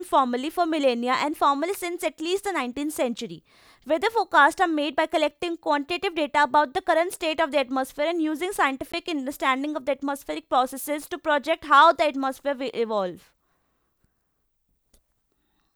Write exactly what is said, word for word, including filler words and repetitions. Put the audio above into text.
formally for millennia and formally since at least the nineteenth century. Weather forecasts are made by collecting quantitative data about the current state of the atmosphere and using scientific understanding of the atmospheric processes to project how the atmosphere will evolve.